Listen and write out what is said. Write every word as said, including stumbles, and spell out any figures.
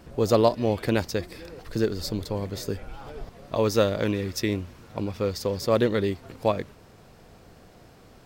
was a lot more kinetic because it was a summer tour, obviously. I was uh, only eighteen on my first tour, so I didn't really quite